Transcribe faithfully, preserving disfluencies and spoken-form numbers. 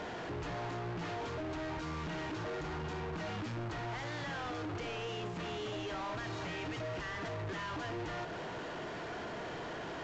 Daisy, you're my favorite kind of flower.